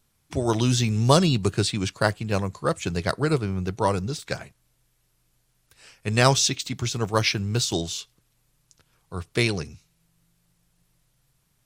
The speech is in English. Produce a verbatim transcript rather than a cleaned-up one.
People were losing money because he was cracking down on corruption. They got rid of him and they brought in this guy. And now sixty percent of Russian missiles are failing.